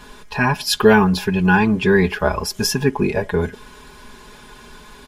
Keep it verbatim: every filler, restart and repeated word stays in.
Taft's grounds for denying jury trial specifically echoed.